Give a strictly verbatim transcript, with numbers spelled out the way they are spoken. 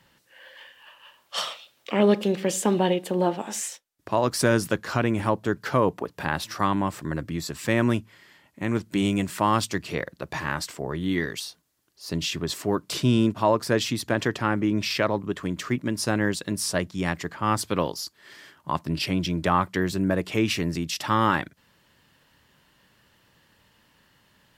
are looking for somebody to love us. Pollock says the cutting helped her cope with past trauma from an abusive family and with being in foster care the past four years. Since she was fourteen, Pollock says she spent her time being shuttled between treatment centers and psychiatric hospitals, often changing doctors and medications each time.